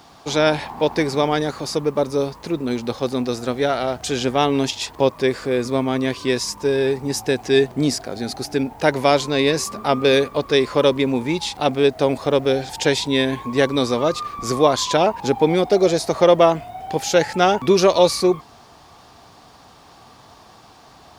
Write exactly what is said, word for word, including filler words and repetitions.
Że po tych złamaniach osoby bardzo trudno już dochodzą do zdrowia, a przeżywalność po tych złamaniach jest niestety niska. W związku z tym tak ważne jest, aby o tej chorobie mówić, aby tą chorobę wcześnie diagnozować, zwłaszcza, że pomimo tego, że jest to choroba powszechna, dużo osób